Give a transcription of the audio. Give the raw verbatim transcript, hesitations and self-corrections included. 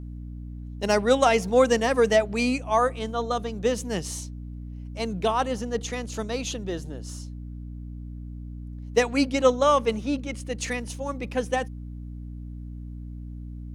And I realize more than ever that we are in the loving business and God is in the transformation business. That we get to love and He gets to transform because that's